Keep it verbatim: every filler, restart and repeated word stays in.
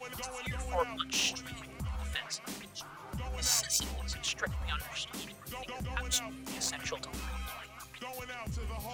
Or much strictly offensive. This system wasn't strictly understood. Absolutely essential to life.